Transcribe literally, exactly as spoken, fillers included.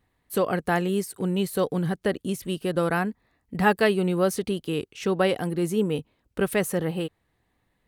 سو اڈتالیس انیس سو انہتر عیسوی کے دوران ڈھاکہ یونیورسٹی کے شعبہ انگریزی میں پروفیسر رہے ۔